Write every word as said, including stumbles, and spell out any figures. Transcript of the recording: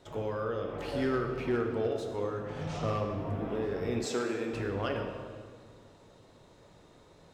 scorer, a pure, pure goal scorer, um, inserted into your lineup.